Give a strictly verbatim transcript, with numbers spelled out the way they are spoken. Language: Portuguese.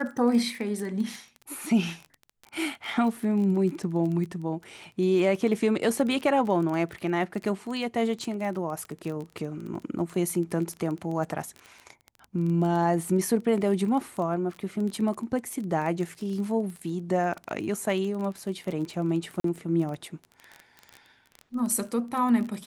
a Torres fez ali. Sim. É um filme muito bom, muito bom. E é aquele filme, eu sabia que era bom, não é? Porque na época que eu fui até já tinha ganhado o Oscar, que eu, que eu não, não fui assim tanto tempo atrás. Mas me surpreendeu de uma forma, porque o filme tinha uma complexidade, eu fiquei envolvida, e eu saí uma pessoa diferente. Realmente foi um filme ótimo. Nossa, total, né? Porque